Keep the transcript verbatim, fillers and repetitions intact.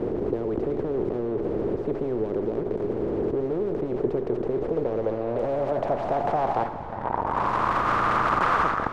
Now we take our, our C P U water block, remove the protective tape from the bottom, and uh, touch that copper.